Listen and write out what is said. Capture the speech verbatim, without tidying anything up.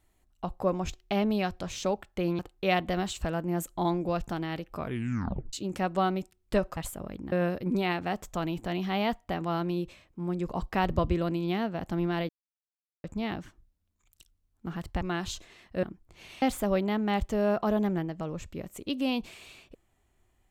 akkor most emiatt a sok tényt érdemes feladni az angol tanári kar. És inkább valami tök persze, hogy nem. Ö, nyelvet tanítani helyette, valami mondjuk akár babiloni nyelvet, ami már egy nyelv. Na hát per más. Ö, persze, hogy nem, mert ö, arra nem lenne valós piaci igény,